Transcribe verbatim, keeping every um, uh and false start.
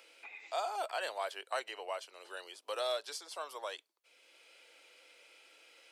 Uh, I didn't watch it. I gave a watch it on the Grammys, but uh, just in terms of like